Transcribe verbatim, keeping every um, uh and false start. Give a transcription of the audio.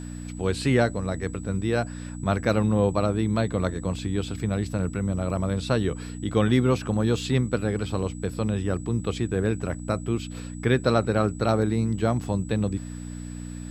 poesía con la que pretendía marcar un nuevo paradigma y con la que consiguió ser finalista en el premio Anagrama de Ensayo, y con libros como Yo siempre regreso a los pezones y al punto siete del Tractatus, Creta Lateral Traveling, Joan Fontaine